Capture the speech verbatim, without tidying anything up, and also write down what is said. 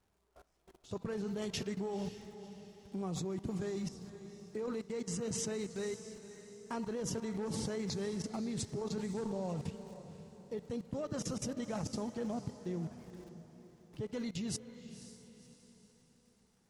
O presidente ligou umas oito vezes, eu liguei dezesseis vezes, a Andressa ligou seis vezes, a minha esposa ligou nove. Ele tem toda essa ligação que ele não atendeu. O que, que ele disse?